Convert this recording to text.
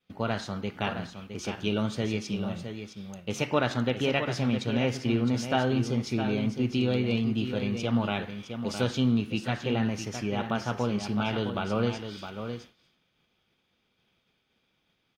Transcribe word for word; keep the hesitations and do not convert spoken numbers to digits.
corazón de carne, Ezequiel once diecinueve. Ese corazón de piedra que se menciona describe un estado de insensibilidad intuitiva y de indiferencia moral. Esto significa que la necesidad pasa por encima de los valores